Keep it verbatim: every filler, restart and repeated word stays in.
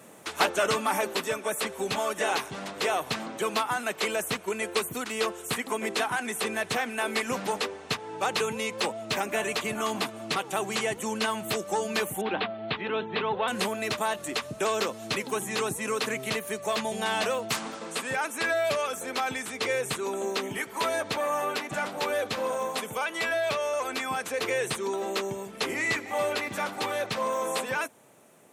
Hata Roma haikujengwa siku moja. Yo, ndio maana kila siku niko studio, siko mitaani, sina time na milupo. Bado niko kangari kinoma, matawi ya juu na mfuko umefura. zero zero one hunipati doro, niko zero zero three Kilifi kwa Mungaro. Sianzi leo simalizi kesho, nilikuwepo nitakuwepo. Sifanyi leo niwache kesho, ipo nitakuwepo. Sianzi